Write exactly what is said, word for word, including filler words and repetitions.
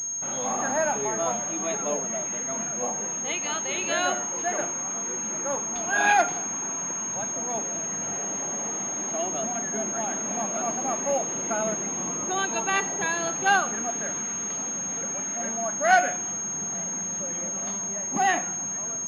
Keep your head up, Marco. He went lower though. They're going lower. There you go, there you go. Send him. Go. Watch the rope. It's all about the good right. Come on, come on, come on, pull, Tyler. Come on, go fast, Tyler, let's go. Get him up there. one twenty-one. Grab it. Plant.